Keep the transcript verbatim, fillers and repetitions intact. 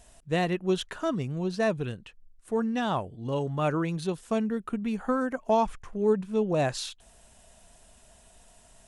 That it was coming was evident, for now low mutterings of thunder could be heard off toward the west.